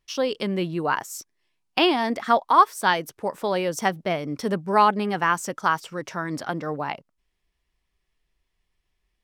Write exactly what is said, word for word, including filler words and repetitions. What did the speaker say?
especially in the U S, and how offsides portfolios have been to the broadening of asset class returns underway.